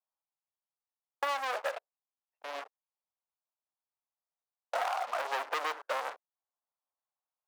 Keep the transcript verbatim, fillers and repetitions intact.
Ah, mas aí todo